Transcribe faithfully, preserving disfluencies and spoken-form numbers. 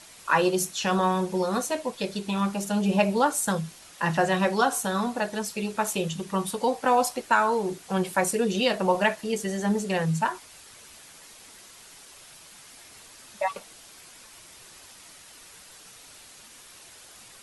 Aí eles chamam a ambulância, porque aqui tem uma questão de regulação. Aí fazem a regulação para transferir o paciente do pronto-socorro para o hospital onde faz cirurgia, tomografia, esses exames grandes, sabe?